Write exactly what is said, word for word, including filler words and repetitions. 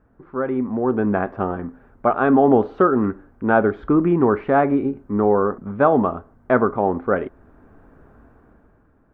Freddy more than that time, but I'm almost certain neither Scooby nor Shaggy nor Velma ever call him Freddy.